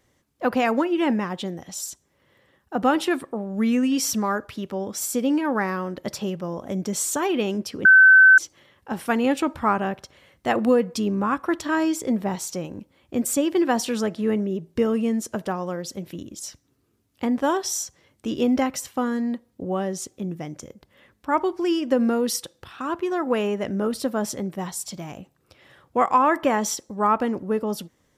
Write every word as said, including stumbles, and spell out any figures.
Okay, I want you to imagine this. A bunch of really smart people sitting around a table and deciding to invest a financial product that would democratize investing and save investors like you and me billions of dollars in fees. And thus, the index fund was invented. Probably the most popular way that most of us invest today. Where our guest, Robin Wiggles,